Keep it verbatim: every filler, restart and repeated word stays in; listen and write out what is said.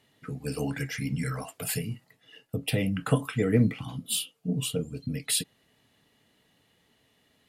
People with auditory neuropathy obtain cochlear implants, also with mixed